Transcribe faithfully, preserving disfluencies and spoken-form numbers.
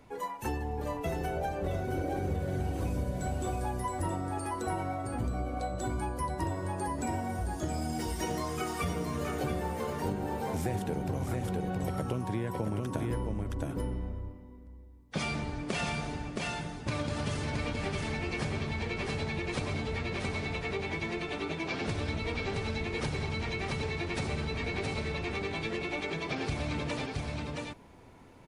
Δεύτερο πρόγραμμα, εκατόν τρία κόμμα επτά.